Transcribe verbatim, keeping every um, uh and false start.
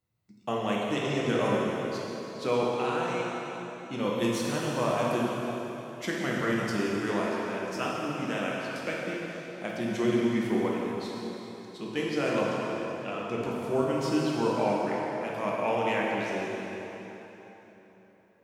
unlike the any of their other movies. So I you know, it's kind of, uh, I have to trick my brain into realizing that it's not the movie that I was expecting. I have to enjoy the movie for what it is. So things that I loved about it. Uh, the performances were all great. I thought all of the actors did